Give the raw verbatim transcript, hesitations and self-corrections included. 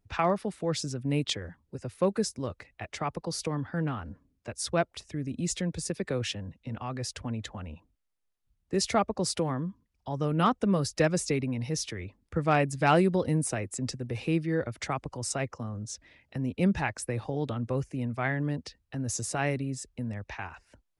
powerful forces of nature with a focused look at Tropical Storm Hernan that swept through the eastern Pacific Ocean in August twenty twenty. This tropical storm, although not the most devastating in history, provides valuable insights into the behavior of tropical cyclones and the impacts they hold on both the environment and the societies in their path.